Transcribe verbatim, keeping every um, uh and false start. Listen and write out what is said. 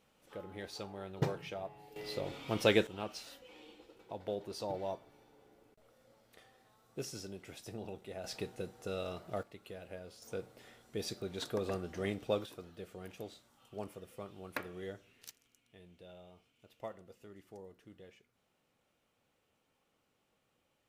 Got them here somewhere in the workshop. So once I get the nuts, I'll bolt this all up. This is an interesting little gasket that uh, Arctic Cat has that basically just goes on the drain plugs for the differentials. One for the front and one for the rear. And uh, that's part number thirty-four oh two dash